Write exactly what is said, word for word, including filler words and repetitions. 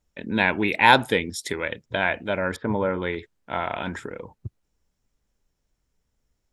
and that we add things to it that that are similarly uh, untrue.